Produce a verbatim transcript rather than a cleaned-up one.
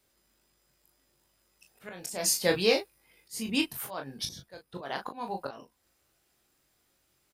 Francesc Xavier Civit Fons, que actuarà com a vocal.